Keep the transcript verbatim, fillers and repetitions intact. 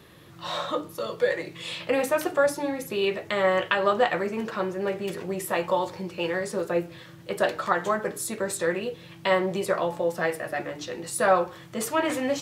So pretty. Anyways, that's the first one you receive, and I love that everything comes in like these recycled containers, so it's like it's like cardboard, but it's super sturdy, and these are all full size, as I mentioned. So this one is in the